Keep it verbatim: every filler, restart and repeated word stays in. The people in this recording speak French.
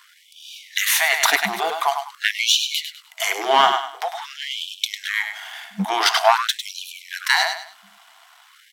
L'effet est très convaincant, la musique est moins, beaucoup moins aiguë, gauche-droite au niveau de la tête.